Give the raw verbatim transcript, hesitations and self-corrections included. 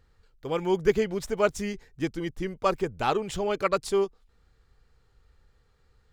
তোমার মুখ দেখেই বুঝতে পারছি যে তুমি থিম পার্কে দারুণ সময় কাটাচ্ছ।